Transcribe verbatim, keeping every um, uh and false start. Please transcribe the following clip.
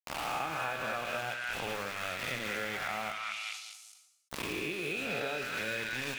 Uh, I'm hyped about that for uh, any rate. Uh, he, he does good. He,